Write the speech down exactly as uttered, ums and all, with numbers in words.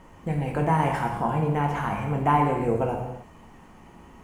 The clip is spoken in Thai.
ยังไงก็ได้ครับขอให้นิน่าถ่ายให้มันได้เร็วๆก็แล้ว